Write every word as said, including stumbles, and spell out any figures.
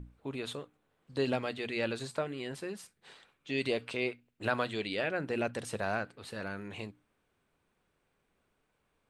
curioso, de la mayoría de los estadounidenses, yo diría que la mayoría eran de la tercera edad, o sea, eran gente